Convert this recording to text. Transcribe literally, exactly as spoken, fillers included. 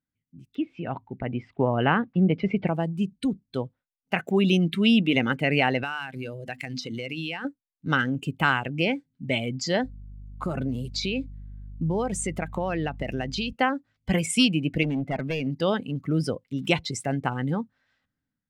Di chi si occupa di scuola invece si trova di tutto, tra cui l'intuibile materiale vario da cancelleria, ma anche targhe, badge, cornici, borse tracolla per la gita, presidi di primo intervento, incluso il ghiaccio istantaneo,